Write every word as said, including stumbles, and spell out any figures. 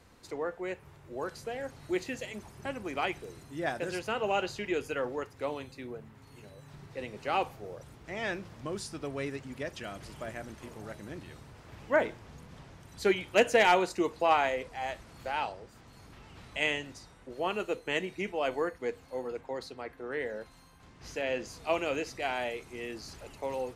to work with works there, which is incredibly likely. Yeah, because there's, there's not a lot of studios that are worth going to and you know getting a job for. And most of the way that you get jobs is by having people recommend you. Right. So you, let's say I was to apply at Valve, and one of the many people I've worked with over the course of my career says, "Oh no, this guy is a total